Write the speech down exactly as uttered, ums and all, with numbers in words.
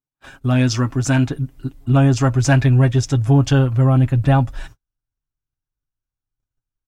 Lawyers, represent, lawyers representing registered voter Veronica Delp